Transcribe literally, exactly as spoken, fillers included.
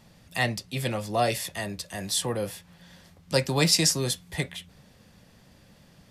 and even of life, and, and sort of, like, the way C S Lewis pic-